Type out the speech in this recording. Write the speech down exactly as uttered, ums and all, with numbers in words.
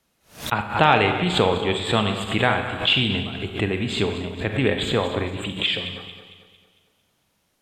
A tale episodio si sono ispirati cinema e televisione per diverse opere di fiction.